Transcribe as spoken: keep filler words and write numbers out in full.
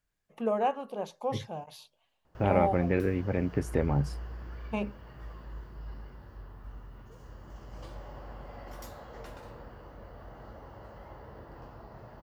explorar otras Es- cosas. Claro, No, aprender de diferentes temas. eh,